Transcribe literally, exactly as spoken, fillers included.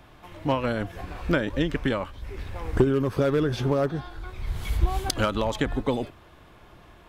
Maar uh, nee, één keer per jaar. Kun je er nog vrijwilligers gebruiken? Ja, de laatste keer heb ik ook al op